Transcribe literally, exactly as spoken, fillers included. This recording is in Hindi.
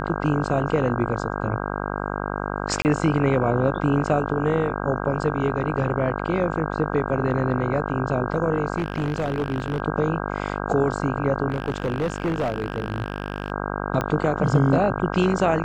तो तीन साल के एलएलबी कर सकता है स्किल सीखने के बाद। मतलब तीन साल तूने ओपन से बीए करी घर बैठ के और फिर से पेपर देने देने गया तीन साल तक, और इसी तीन साल के बीच में तू कहीं कोर्स सीख लिया, तूने कुछ कर लिया, स्किल्स आ गई तेरी। अब तू क्या कर सकता है, तू तीन साल